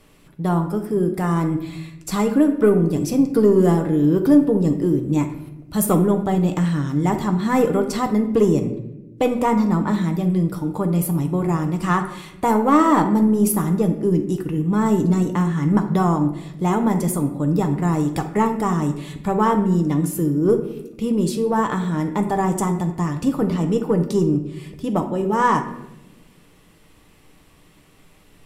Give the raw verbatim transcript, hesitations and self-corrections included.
ดองก็คือการใช้เครื่องปรุงอย่างเช่นเกลือหรือเครื่องปรุงอย่างอื่นเนี่ยผสมลงไปในอาหารแล้วทำให้รสชาตินั้นเปลี่ยนเป็นการถนอมอาหารอย่างหนึ่งของคนในสมัยโบราณนะคะแต่ว่ามันมีสารอย่างอื่นอีกหรือไม่ในอาหารหมักดองแล้วมันจะส่งผลอย่างไรกับร่างกายเพราะว่ามีหนังสือที่มีชื่อว่าอาหารอันตรายจานต่างๆที่คนไทยไม่ควรกินที่บอกไว้ว่า